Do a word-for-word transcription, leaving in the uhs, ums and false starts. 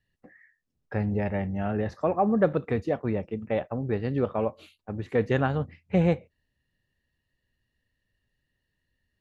ganjarannya alias kalau kamu dapat gaji aku yakin kayak kamu biasanya juga kalau habis gajian langsung hehe